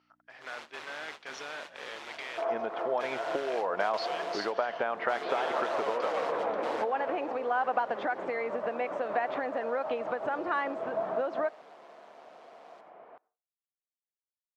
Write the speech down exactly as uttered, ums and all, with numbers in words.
احنا عندنا كذا مجال. In the twenty-four. Now we go back down trackside to Chris Kubota. Well, one of the things we love about the Truck Series is the mix of veterans and rookies, but sometimes those rookies